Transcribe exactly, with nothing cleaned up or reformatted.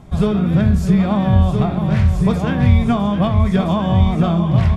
زلف سیاه حسین آقای عالم